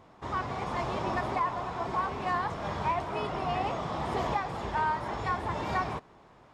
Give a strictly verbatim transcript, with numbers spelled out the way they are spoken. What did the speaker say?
Habis lagi because they are going to perform here every day setiap uh, setiap satu jam